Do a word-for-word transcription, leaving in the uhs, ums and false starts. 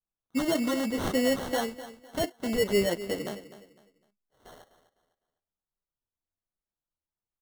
Bir de bunu düşünürsen hep bizi düzeltirler.